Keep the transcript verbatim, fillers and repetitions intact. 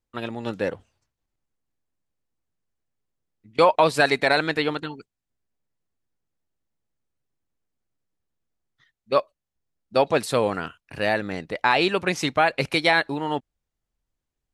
en el mundo entero. Yo, o sea, literalmente yo me tengo que... do- dos personas, realmente. Ahí lo principal es que ya uno no